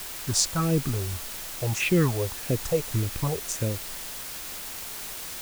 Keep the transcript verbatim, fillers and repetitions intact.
the sky blue, and Sherwood had taken upon itself.